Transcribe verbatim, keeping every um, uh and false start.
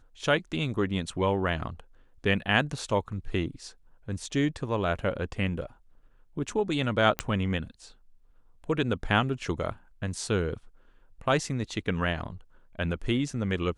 Shake the ingredients well round, then add the stock and peas, and stew till the latter are tender, which will be in about twenty minutes. Put in the pounded sugar and serve, placing the chicken round and the peas in the middle of